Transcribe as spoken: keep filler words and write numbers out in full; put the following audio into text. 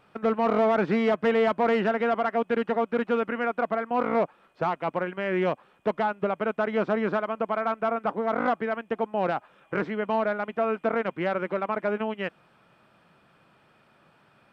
El Morro García pelea por ella, le queda para Cauterucho, Cauterucho de primera atrás para el Morro, saca por el medio, tocando la pelota Ariosa, Ariosa la mandó para Aranda, Aranda juega rápidamente con Mora, recibe Mora en la mitad del terreno, pierde con la marca de Núñez.